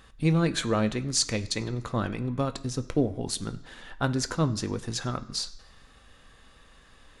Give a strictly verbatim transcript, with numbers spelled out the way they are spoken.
He likes riding, skating, and climbing, but is a poor horseman, and is clumsy with his hands.